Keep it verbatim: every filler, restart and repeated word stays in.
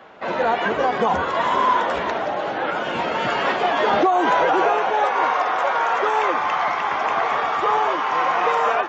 Pick it up, pick it up, go. Go! Go! Go! Go! Go!